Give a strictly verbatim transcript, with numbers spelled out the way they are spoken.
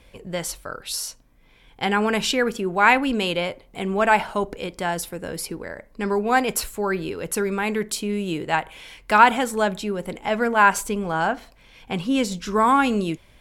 this verse. And I want to share with you why we made it and what I hope it does for those who wear it. Number one, it's for you. It's a reminder to you that God has loved you with an everlasting love, and he is drawing you.